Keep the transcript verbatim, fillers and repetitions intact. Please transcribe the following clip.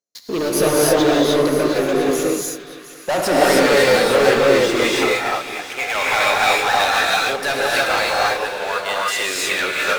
you know, so in different countries. That's a great way to really, really appreciate how, you know, how, how, how, we'll definitely dive a little more into, you know, the